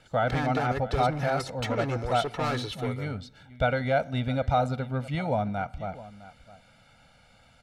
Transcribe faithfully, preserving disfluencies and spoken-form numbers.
subscribing on Apple Podcasts or whatever platform you use. Better yet, leaving a positive review on that platform.